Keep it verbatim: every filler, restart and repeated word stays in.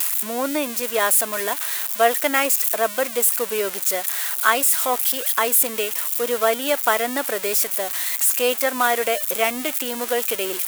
മൂന്ന് ഇഞ്ച് വ്യാസമുള്ള vulcanised rubber disk ഉപയോഗിച്ച് ഐസ് ഹോക്കി ഐസിൻ്റെ ഒരു വലിയ പരന്ന പ്രദേശത്ത് സ്കേറ്റർമാരുടെ രണ്ട് ടീമുകൾക്കിടയിൽ